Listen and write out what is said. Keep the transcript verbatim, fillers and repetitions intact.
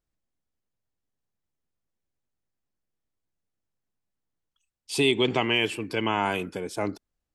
Sí, cuéntame, es un tema interesante.